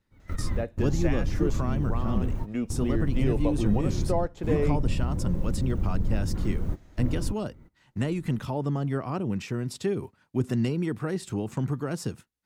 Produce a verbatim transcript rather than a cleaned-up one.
That whether you love true crime or comedy, celebrity deal, interviews or we news, start today. You call the shots on what's in your podcast queue. And guess what? Now you can call them on your auto insurance too with the Name Your Price tool from Progressive.